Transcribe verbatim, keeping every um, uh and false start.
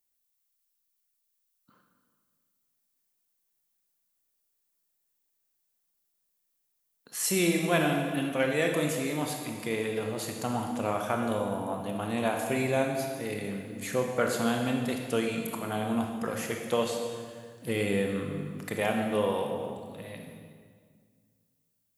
Sí, bueno, en, en realidad coincidimos en que los dos estamos trabajando de manera freelance. Eh, yo personalmente estoy con algunos proyectos eh, creando eh,